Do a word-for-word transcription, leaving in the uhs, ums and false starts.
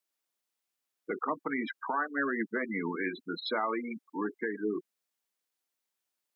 The company's primary venue is the Salle Richelieu.